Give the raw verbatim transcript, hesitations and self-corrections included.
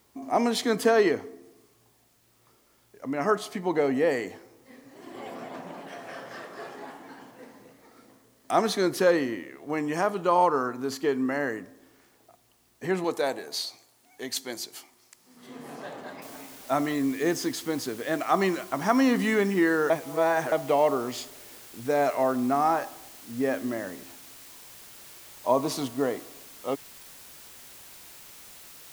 I'm just going to tell you. I mean, I heard people go, yay. I'm just going to tell you, when you have a daughter that's getting married, here's what that is. Expensive. I mean, it's expensive. And I mean, how many of you in here have daughters that are not yet married? Oh, this is great.